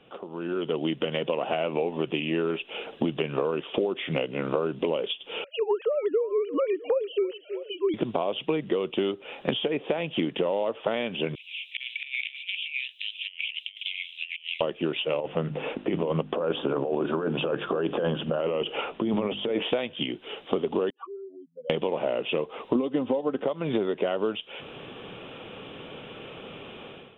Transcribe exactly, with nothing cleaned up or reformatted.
career that we've been able to have over the years. We've been very fortunate and very blessed. We can possibly go to and say thank you to all our fans and like yourself and people in the press that have always written such great things about us. We want to say thank you for the great career we've been able to have. So we're looking forward to coming to the Caverns.